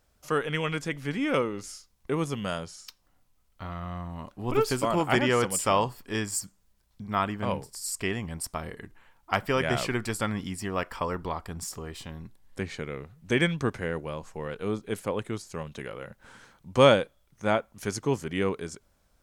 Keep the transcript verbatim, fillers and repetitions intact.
for anyone to take videos. It was a mess. Uh, well, but the physical fun. video so itself is not even oh. skating inspired. I feel like yeah. they should have just done an easier like color block installation. They should have. They didn't prepare well for it. It was. It felt like it was thrown together. But that physical video is